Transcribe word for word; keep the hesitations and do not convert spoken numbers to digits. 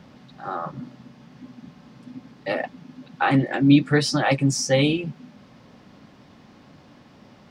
Um, I, I, me personally, I can say